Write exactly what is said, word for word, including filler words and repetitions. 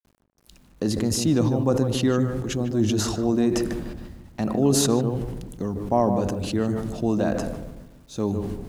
As you can see, the home button here, which you want to do is just hold it, and also your power button here, hold that. So